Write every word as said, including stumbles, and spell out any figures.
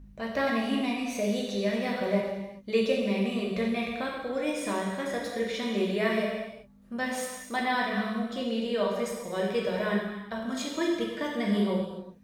पता नहीं मैंने सही किया या गलत, लेकिन मैंने इंटरनेट का पूरे साल का सब्सक्रिप्शन ले लिया है। बस मना रहा हूँ कि मेरी ऑफ़िस कॉल के दौरान अब मुझे कोई दिक्कत नहीं हो।